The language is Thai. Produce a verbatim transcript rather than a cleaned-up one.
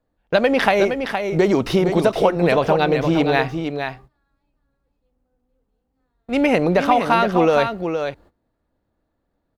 แล้วไม่มีใครไม่มีใครไปอยู่ทีมกูสักคนไหนบอกทำงานเป็นทีมไงทีมไงนี่ไม่เห็นมึงจะเข้าข้างกูเลย